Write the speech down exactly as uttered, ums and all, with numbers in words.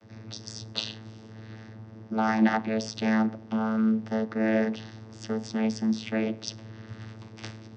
just line up your stamp on the grid so it's nice and straight.